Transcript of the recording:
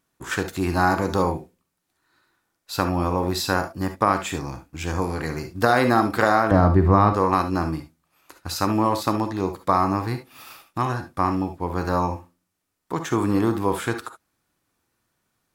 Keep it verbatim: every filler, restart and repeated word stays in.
všetkých národov. Samuelovi sa nepáčilo, že hovorili: daj nám kráľa, aby vládol nad nami. A Samuel sa modlil k Pánovi, ale Pán mu povedal: počúvni ľud vo všetko.